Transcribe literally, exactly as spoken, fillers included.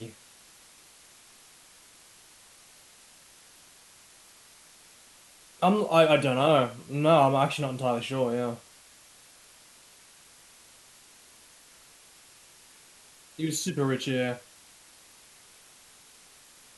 you. I'm, I, I don't know. No, I'm actually not entirely sure, yeah. He was super rich, yeah.